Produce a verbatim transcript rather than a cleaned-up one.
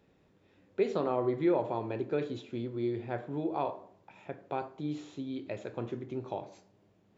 based on our review of our medical history we have ruled out Hepatitis C as a contributing cause